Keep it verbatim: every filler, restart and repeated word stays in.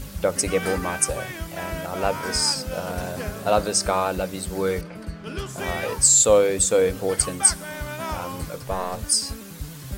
Doctor Gabor Mate, and I love this. Uh, I love this guy. I love his work. Uh, it's so so important um, about